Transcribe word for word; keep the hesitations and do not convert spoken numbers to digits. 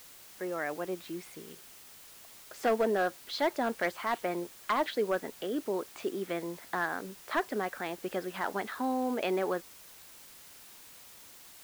Briora, what did you see? So when the shutdown first happened, I actually wasn't able to even um, talk to my clients because we had went home and it was